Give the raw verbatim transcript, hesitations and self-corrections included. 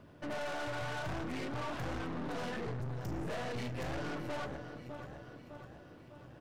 بمحمد ذلك الفضل